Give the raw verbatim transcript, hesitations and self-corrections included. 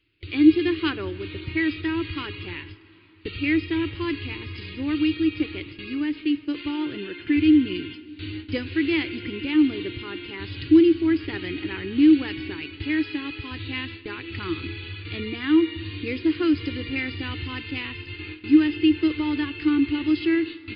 Into the Huddle with the Peristyle Podcast. The Peristyle Podcast is your weekly ticket to U S C football and recruiting news. Don't forget you can download the podcast twenty-four seven at our new website, peristyle podcast dot com. And now, here's the host of the Peristyle Podcast, U S C football dot com publisher,